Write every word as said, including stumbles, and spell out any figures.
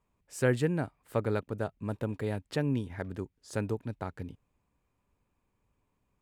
ꯁꯔꯖꯟꯅ ꯐꯒꯠꯂꯛꯄꯗ ꯃꯇꯝ ꯀꯌꯥ ꯆꯪꯅꯤ ꯍꯥꯏꯕꯗꯨ ꯁꯟꯗꯣꯛꯅ ꯇꯥꯛꯀꯅꯤ꯫